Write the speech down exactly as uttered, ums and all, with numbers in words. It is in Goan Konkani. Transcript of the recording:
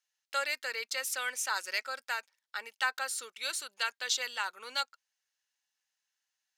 तरेतरेचे सण साजरे करतात आनी ताका सुटयो सुद्दां तशे लागणूनक